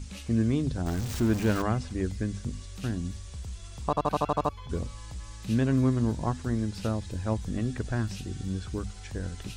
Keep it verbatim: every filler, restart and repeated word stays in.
In the meantime, through the generosity of Vincent's friends, built, men and women were offering themselves to help in any capacity in this work of charity.